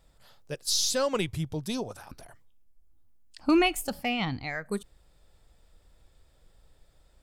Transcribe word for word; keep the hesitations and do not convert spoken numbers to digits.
that so many people deal with out there. Who makes the fan, Eric? Which